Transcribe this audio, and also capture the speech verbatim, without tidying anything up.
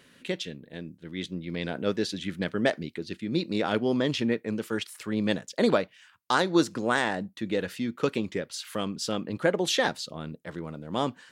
kitchen. And the reason you may not know this is you've never met me, because if you meet me, I will mention it in the first three minutes. Anyway, I was glad to get a few cooking tips from some incredible chefs on Everyone and Their Mom.